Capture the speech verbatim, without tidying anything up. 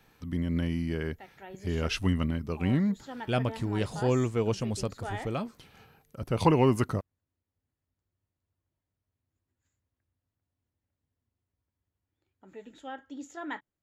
בענייני השבויים והנעדרים. למה? כי הוא יכול וראש המוסד כפוף אליו? אתה יכול לראות את זה כך. कंप्लीटिंग सवाल तीसरा